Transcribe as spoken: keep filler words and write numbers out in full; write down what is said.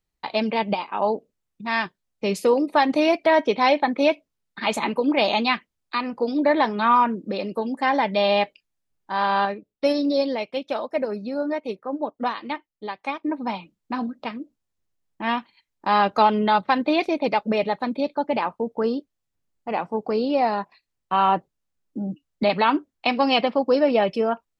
Em ra đảo ha, thì xuống Phan Thiết á, chị thấy Phan Thiết hải sản cũng rẻ nha, ăn cũng rất là ngon, biển cũng khá là đẹp. Ờ, Tuy nhiên là cái chỗ cái đồi Dương á, thì có một đoạn á là cát nó vàng, nó không có trắng. À, à, còn à, Phan Thiết thì, thì đặc biệt là Phan Thiết có cái đảo Phú Quý. Cái đảo Phú Quý à, à, đẹp lắm. Em có nghe tới Phú Quý bao giờ chưa?